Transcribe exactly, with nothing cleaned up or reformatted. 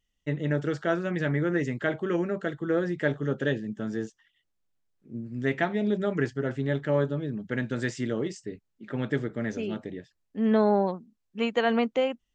En, en otros casos a mis amigos le dicen cálculo uno, cálculo dos y cálculo tres. Entonces le cambian los nombres, pero al fin y al cabo es lo mismo. Pero entonces sí lo viste. ¿Y cómo te fue con esas Sí, materias? no, literalmente